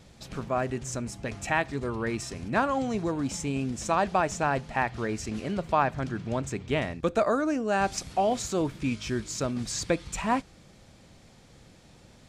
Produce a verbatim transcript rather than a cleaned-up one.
provided some spectacular racing. Not only were we seeing side-by-side pack racing in the five hundred once again, but the early laps also featured some spectacular